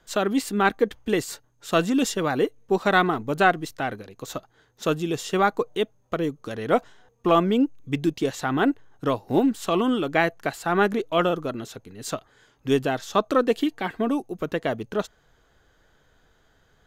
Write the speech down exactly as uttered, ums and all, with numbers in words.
Service marketplace सजिलो सेवाले पोखरामा बजार विस्तार गरेको छ। सजिलो सेवाको एप प्रयोग गरेर प्लम्बिङ, विद्युतीय सामान र होम सलुन लगायतका सामग्री अर्डर गर्न सकिनेछ। दुई हजार सत्रदेखि काठमाडौँ उपत्यकाभित्र